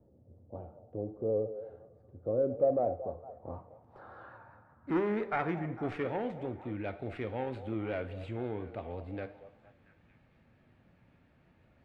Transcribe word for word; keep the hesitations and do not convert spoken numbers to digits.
Voilà, donc euh, c'est quand même pas mal, quoi. Voilà. Et arrive une conférence, donc euh, la conférence de la vision euh, par ordinateur.